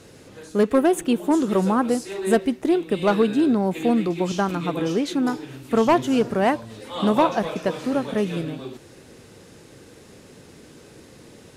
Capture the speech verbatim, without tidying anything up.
Липовецький фонд громади за підтримки благодійного фонду Богдана Гаврилишина впроваджує проект «Нова архітектура країни».